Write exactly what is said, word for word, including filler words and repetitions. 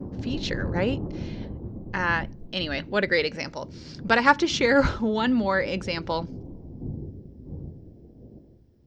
feature, right? Uh, anyway, what a great example. But I have to share one more example